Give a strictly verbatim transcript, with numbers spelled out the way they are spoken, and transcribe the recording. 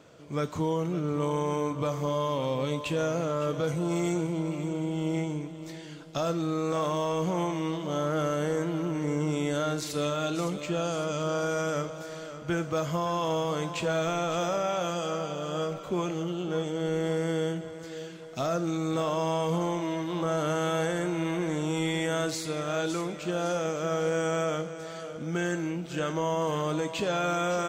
و کل بهایک بهی اللهم انی اسألک ببهایک کله اللهم انی اسألک من جمالک